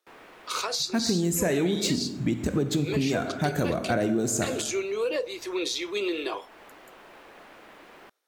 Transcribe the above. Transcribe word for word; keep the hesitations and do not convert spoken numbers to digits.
Hakan ya sa ya wuce bai taɓa jin kunya haka ba a rayuwarsa.